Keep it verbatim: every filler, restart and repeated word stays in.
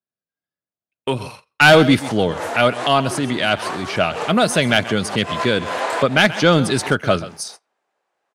Oh, I would be floored. I would honestly be absolutely shocked. I'm not saying Mac Jones can't be good, but Mac Jones is Kirk Cousins.